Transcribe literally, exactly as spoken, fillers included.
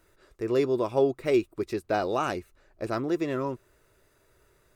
They label the whole cake, which is their life, as I'm living in an